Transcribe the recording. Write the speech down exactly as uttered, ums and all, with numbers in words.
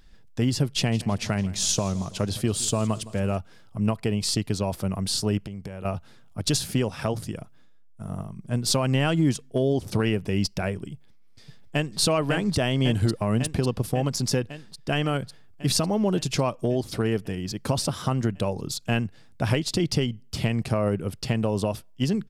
These have changed my training so much. I just feel so much better. I'm not getting sick as often. I'm sleeping better. I just feel healthier. Um, and so I now use all three of these daily. And so I rang Damien, who owns Pillar Performance, and said, Damo, if someone wanted to try all three of these, it costs one hundred dollars. And the H T T ten code of ten dollars off isn't